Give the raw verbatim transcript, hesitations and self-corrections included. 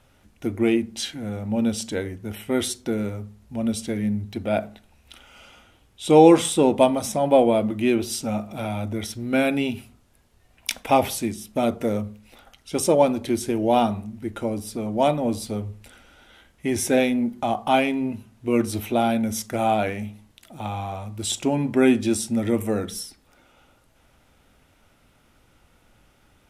the great uh, monastery, the first uh, monastery in Tibet. So also Padmasambhava gives, uh, uh, there's many prophecies, but uh, just I wanted to say one, because uh, one was, uh, he's saying, uh, iron birds fly in the sky, uh, the stone bridges in the rivers,